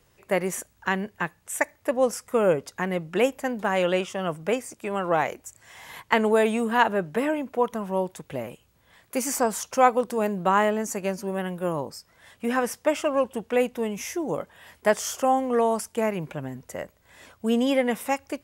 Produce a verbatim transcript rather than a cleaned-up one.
that is an unacceptable scourge and a blatant violation of basic human rights, and where you have a very important role to play. This is our struggle to end violence against women and girls. You have a special role to play to ensure that strong laws get implemented. We need an effective